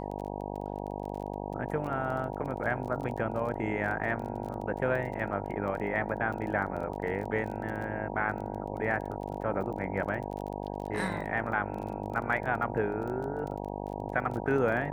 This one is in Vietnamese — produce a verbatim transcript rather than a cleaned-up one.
Nói chung là công việc của em vẫn bình thường thôi. Thì à, em đợt trước ấy, em nói chị rồi thì em vẫn đang đi làm ở cái bên ờ, ban ô đê a cho, cho giáo dục nghề nghiệp ấy. Thì À, em làm năm nay cũng là năm thứ sang năm thứ tư rồi ấy.